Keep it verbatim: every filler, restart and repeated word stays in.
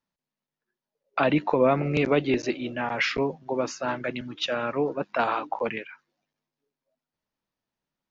ariko bamwe bageze i Nasho ngo basanga ni mu cyaro batahakorera